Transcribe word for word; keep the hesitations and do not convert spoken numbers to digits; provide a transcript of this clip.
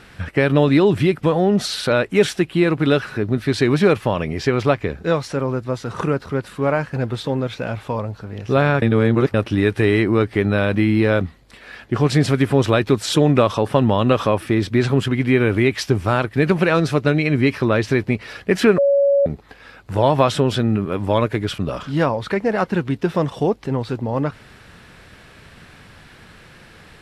Kernel, heel week by ons, uh, eerste keer op die lig, ek moet vir jou sê, hoe is jou ervaring? Jy sê, was lekker? Ja, Cyril, dit was 'n groot, groot voorreg en 'n besonderse ervaring geweest. Lekker, en nou en wil ek atlete hê ook, en uh, die... Uh, Die godsdienst wat jy vir ons lei tot Sondag, al van Maandag af, is besig om so 'n bietjie deur 'n reeks te werk, net om vir die ouens wat nou nie in 'n week geluister het nie, net so 'n waar was ons en waarna kyk ons vandag? Ja, ons kyk na die attribute van God en ons het Maandag